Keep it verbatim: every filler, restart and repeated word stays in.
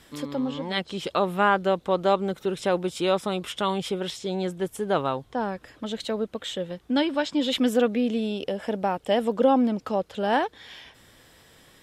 Co to może być? Jakiś owado podobny, który chciał być i osą i pszczołą i się wreszcie nie zdecydował. Tak, może chciałby pokrzywy. No i właśnie żeśmy zrobili herbatę w ogromnym kotle.